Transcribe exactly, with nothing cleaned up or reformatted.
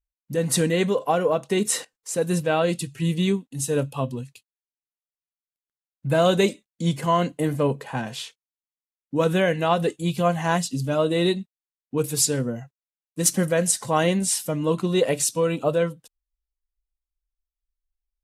Then to enable auto updates, set this value to preview instead of public. Validate econ info hash. Whether or not the econ hash is validated with the server. This prevents clients from locally exporting other